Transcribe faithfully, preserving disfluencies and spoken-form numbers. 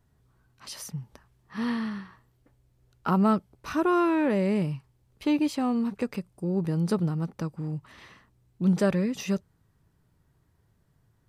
하셨습니다. 아마 팔월에 필기시험 합격했고 면접 남았다고 문자를 주셨